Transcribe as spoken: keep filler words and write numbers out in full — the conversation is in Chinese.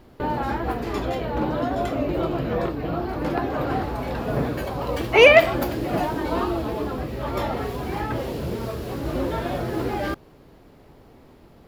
哎！